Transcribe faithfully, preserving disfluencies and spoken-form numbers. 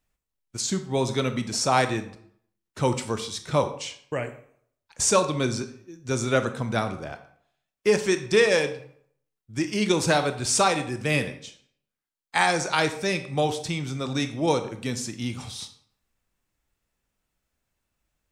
the Super Bowl is going to be decided coach versus coach. Right. Seldom is it, does it ever come down to that. If it did, the Eagles have a decided advantage, as I think most teams in the league would against the Eagles.